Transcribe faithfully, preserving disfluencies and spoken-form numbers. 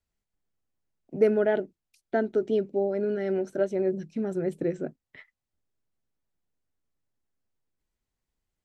demorar tanto tiempo en una demostración es lo que más me estresa.